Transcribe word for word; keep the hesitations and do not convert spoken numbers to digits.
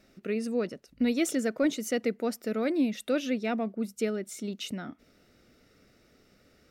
производят. Но если закончить с этой пост-иронией, что же я могу сделать лично?